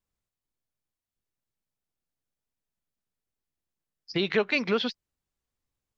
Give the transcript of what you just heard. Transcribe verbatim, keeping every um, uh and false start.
Sí, creo que incluso